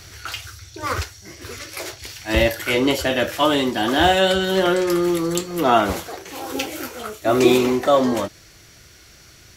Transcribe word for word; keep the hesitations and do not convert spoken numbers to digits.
Akhirnya saya ada poin tanah. Kami kau mau